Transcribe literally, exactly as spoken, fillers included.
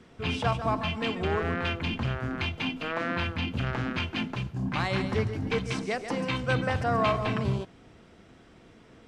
chop up me wood. My dick, it's getting the better of me.